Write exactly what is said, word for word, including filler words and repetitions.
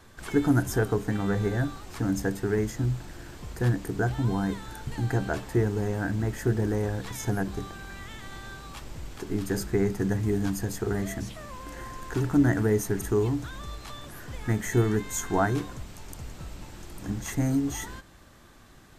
Click on that circle thing over here, so in saturation, turn it to black and white, and get back to your layer and make sure the layer is selected. You just created the hue and saturation. Click on the eraser tool, make sure it's white, and change